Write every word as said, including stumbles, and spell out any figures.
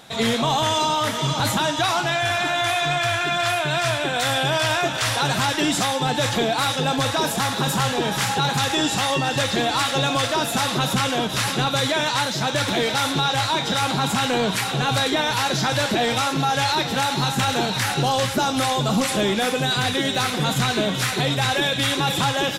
ایمان حسن جانه در حدیث آمده که عقل مجسم حسنه در حدیث آمده که عقل مجسم حسنه نوه ارشد پیغمبر اکرم حسنه نوه ارشد پیغمبر اکرم حسنه بازم نام حسین ابن علی دم حسنه حیدر بی مسئله